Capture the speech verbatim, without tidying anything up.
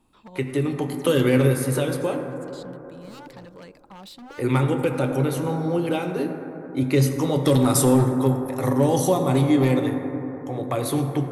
que tiene un poquito de verde, ¿sí sabes cuál? El mango petacón es uno muy grande y que es como tornasol, co- rojo, amarillo y verde, como parece un tubo